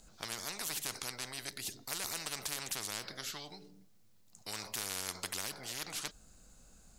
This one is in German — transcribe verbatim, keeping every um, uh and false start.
haben im Angesicht der Pandemie wirklich alle anderen Themen zur Seite geschoben und äh, begleiten jeden Schritt